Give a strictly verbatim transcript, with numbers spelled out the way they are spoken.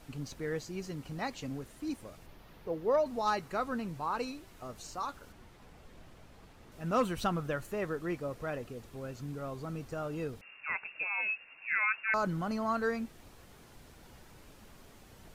conspiracies in connection with FIFA, the worldwide governing body of soccer. And those are some of their favorite RICO predicates, boys and girls, let me tell you. Fraud and money laundering,